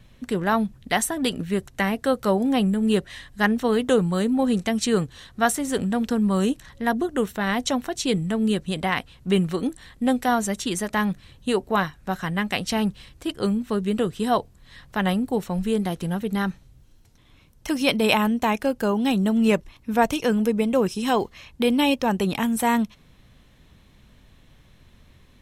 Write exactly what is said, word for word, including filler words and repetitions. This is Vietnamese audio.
Cửu Long đã xác định việc tái cơ cấu ngành nông nghiệp gắn với đổi mới mô hình tăng trưởng và xây dựng nông thôn mới là bước đột phá trong phát triển nông nghiệp hiện đại, bền vững, nâng cao giá trị gia tăng, hiệu quả và khả năng cạnh tranh, thích ứng với biến đổi khí hậu. Phản ánh của phóng viên Đài Tiếng nói Việt Nam. Thực hiện đề án tái cơ cấu ngành nông nghiệp và thích ứng với biến đổi khí hậu, đến nay toàn tỉnh An Giang